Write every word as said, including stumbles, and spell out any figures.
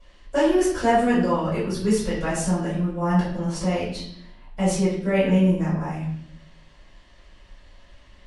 Though he was clever in law, it was whispered by some that he would wind up on the stage, as he had great leaning that way.